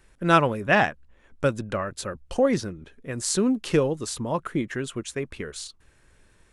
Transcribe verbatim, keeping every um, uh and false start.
And not only that, but the darts are poisoned and soon kill the small creatures which they pierce.